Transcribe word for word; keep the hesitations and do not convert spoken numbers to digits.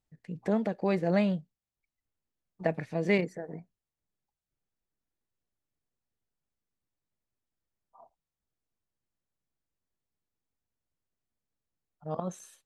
Tem tanta coisa além, dá pra fazer, sabe? Nossa.